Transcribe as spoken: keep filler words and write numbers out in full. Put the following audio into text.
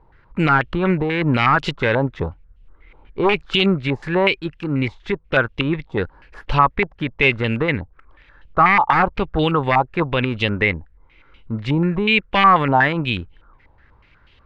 नाट्यम दे नाच चरण च एह् चिन्ह जिसलै इक निश्चित तरतीब च स्थापित कीते जंदे न तां अर्थपूर्ण वाक्य बनी जंदे न जिं'दी भावनाएं गी